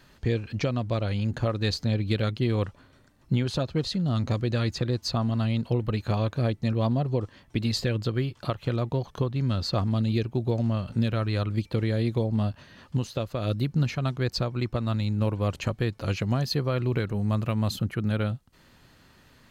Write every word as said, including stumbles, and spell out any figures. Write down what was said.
Փեր ճանապարհային քարտեզներ գիրակի օր Նյու Սաութ Ուելսին անկապետ այցելեց սահմանային Օլբրի քաղաքը հայտնելու համար, որ պիտի ստեղծվի արխեոլոգ կոդիմը սահմանը երկու կողմը ներառյալ Վիկտորիայի կողմը Մուստաֆա Ադիբ նշանակվեցավ Լիբանանի նոր վարչապետ, այժմ այս եւ այլ ուրերու մանրամասնությունները